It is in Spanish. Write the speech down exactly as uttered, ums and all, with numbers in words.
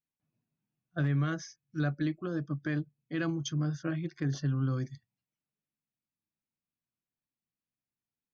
Además, la película de papel era mucho más frágil que el celuloide.